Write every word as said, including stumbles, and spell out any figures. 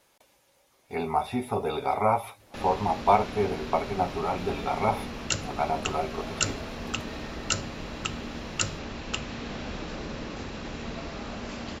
El macizo del Garraf forma parte del Parque Natural del Garraf, zona natural protegida.